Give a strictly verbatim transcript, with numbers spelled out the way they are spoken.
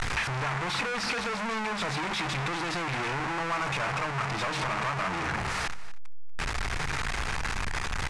¿Vos crees que esos niños así chiquitos de ese video no van a quedar traumatizados para toda la vida?